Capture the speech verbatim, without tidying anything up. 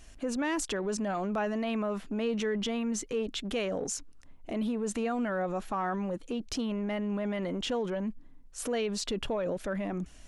His master was known by the name of Major James H. Gales, and he was the owner of a farm with eighteen men, women, and children, slaves to toil for him.